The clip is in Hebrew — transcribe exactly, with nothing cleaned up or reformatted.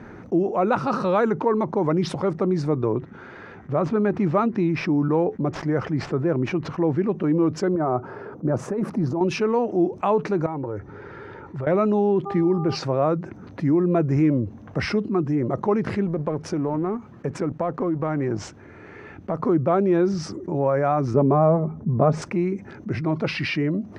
הוא הלך אחריי לכל מקום, ואני סוחב את המזוודות, ואז באמת הבנתי שהוא לא מצליח להסתדר. מישהו צריך להוביל אותו, אם הוא יוצא מה, מהסייפטי זון שלו, הוא אאוט לגמרי. והיה לנו טיול בספרד, טיול מדהים, פשוט מדהים. הכל התחיל בברצלונה, אצל פאקו איבניאז. פאקו איבניאז הוא היה זמר בסקי בשנות ה-שישים,